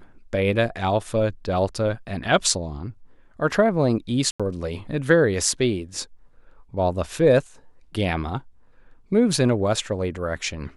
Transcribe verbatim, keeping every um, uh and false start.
beta, alpha, delta, and epsilon, are traveling eastwardly at various speeds, while the fifth, gamma, moves in a westerly direction.